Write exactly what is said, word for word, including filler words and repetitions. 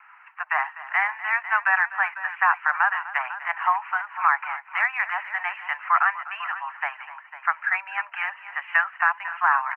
The best, and there's no better place to shop for Mother's Day than Whole Foods Market. They're your destination for unbeatable savings, from premium gifts to show-stopping flowers.